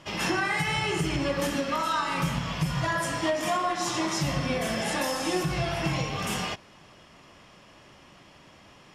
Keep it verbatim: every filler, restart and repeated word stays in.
crazy with the divine. That's, there's no restriction here, so you feel free.